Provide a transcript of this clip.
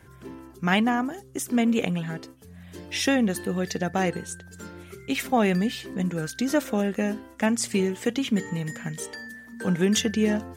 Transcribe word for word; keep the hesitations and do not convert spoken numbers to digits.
Mein Name ist Mandy Engelhardt. Schön, dass du heute dabei bist. Ich freue mich, wenn du aus dieser Folge ganz viel für dich mitnehmen kannst und wünsche dir